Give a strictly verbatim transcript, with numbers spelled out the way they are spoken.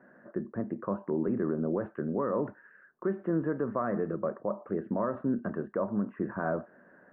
Pentecostal leader in the Western world, Christians are divided about what place Morrison and his government should have